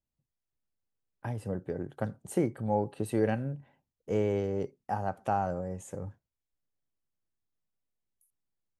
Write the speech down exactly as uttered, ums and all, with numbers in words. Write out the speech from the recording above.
Ay, se me olvidó el con- Sí, como que se hubieran eh, adaptado eso.